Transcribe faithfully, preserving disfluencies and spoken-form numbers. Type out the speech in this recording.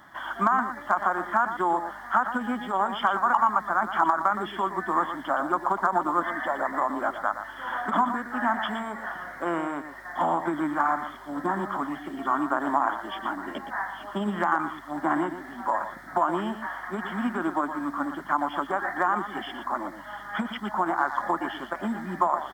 من سفر سبز و حتی یه جاهای شلوار هم مثلا کمربند شل بود درست میکردم یا کتم رو درست میکردم راه میرفتم. میخوام بهت بگم که قابل لمس بودن پلیس ایرانی برای ما ارزشمنده. این لمس بودن زیباست. بانی یه جوری داره بازی میکنه که تماشاگر لمسش میکنه، فکر میکنه از خودشه و این زیباست.